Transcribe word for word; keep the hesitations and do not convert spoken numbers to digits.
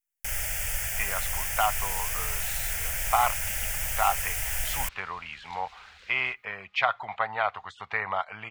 Ho ascoltato eh, parti di puntate sul terrorismo e eh, ci ha accompagnato questo tema